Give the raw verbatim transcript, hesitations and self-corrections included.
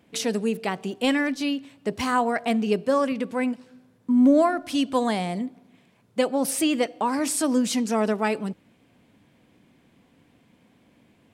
Make sure that we've got the energy, the power, and the ability to bring more people in that will see that our solutions are the right ones.